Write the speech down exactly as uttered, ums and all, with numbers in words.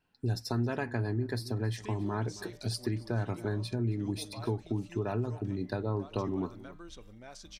L'estàndard acadèmic estableix com a marc estricte de referència lingüisticocultural la comunitat autònoma.